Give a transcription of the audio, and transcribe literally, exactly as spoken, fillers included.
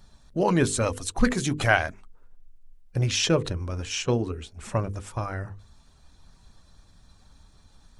Warm yourself as quick as you can." And he shoved him by the shoulders in front of the fire.